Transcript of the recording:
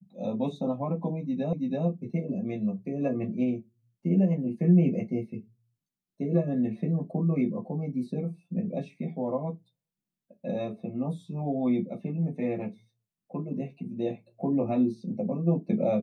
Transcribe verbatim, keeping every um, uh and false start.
آه، بص انا حوار الكوميدي ده دي ده بتقلق منه، بتقلق من ايه؟ بتقلق ان الفيلم يبقى تافه، تقلق ان الفيلم كله يبقى كوميدي صرف، ما يبقاش فيه حوارات آه، في النص، ويبقى فيلم فارغ، كله ضحك في ضحك، كله هلس. انت برضه بتبقى